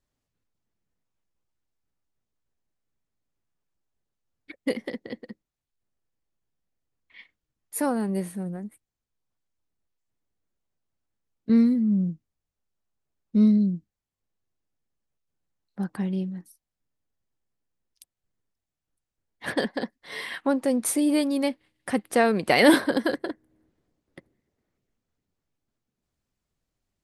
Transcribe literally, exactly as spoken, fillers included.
そうなんです、そうなんです。うん、うん、わかります。本当についでにね、買っちゃうみたいな